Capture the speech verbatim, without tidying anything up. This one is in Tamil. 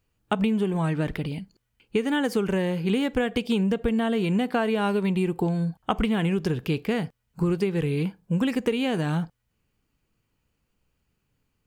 அப்படின்னு சொல்லுவான் ஆழ்வார்க்கடியான். எதனால் சொல்கிற, இளைய பிராட்டிக்கு இந்த பெண்ணால் என்ன காரியம் ஆக வேண்டியிருக்கும் அப்படின்னு அனிருத்தர் கேட்க, குருதேவரே உங்களுக்கு தெரியாதா,